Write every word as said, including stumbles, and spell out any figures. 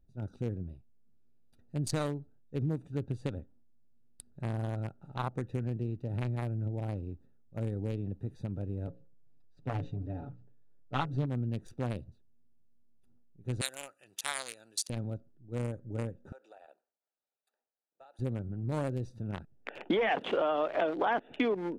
It's not clear to me. And so they've moved to the Pacific. Uh, opportunity to hang out in Hawaii while you're waiting to pick somebody up splashing down. Bob Zimmerman explains, because I don't entirely understand what where where it could land. Bob Zimmerman, more of this tonight. Yes, uh, last few